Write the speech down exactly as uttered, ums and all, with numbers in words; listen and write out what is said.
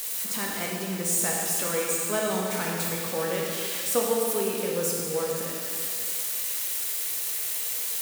time editing this set of stories, let alone trying to record it. So hopefully it was worth it.